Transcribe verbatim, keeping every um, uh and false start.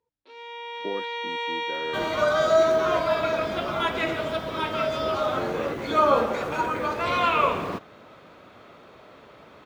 four species that are